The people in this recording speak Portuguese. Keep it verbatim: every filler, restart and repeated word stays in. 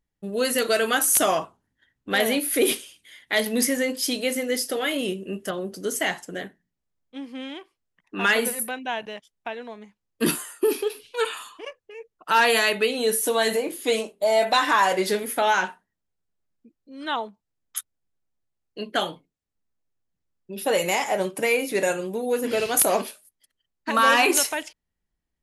Duas e agora uma só. Mas É. enfim, as músicas antigas ainda estão aí, então tudo certo, né? Uhum. A sua Mas, debandada. Fale o nome. ai, ai, bem isso, mas enfim, é Bahares, já ouvi falar? Não. Então, como eu falei, né? Eram três, viraram duas, agora uma só. Agora vamos à Mas, parte.